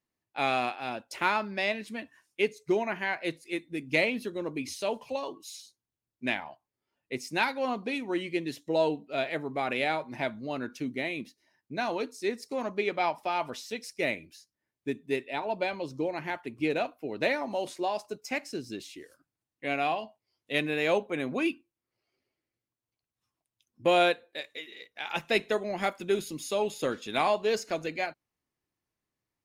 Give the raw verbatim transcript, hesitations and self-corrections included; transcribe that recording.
uh, uh, time management. It's going to have it's it. The games are going to be so close now. It's not going to be where you can just blow uh, everybody out and have one or two games. No, it's it's going to be about five or six games that that Alabama's going to have to get up for. They almost lost to Texas this year, you know, and they opening week. But I think they're going to have to do some soul searching. All this because they got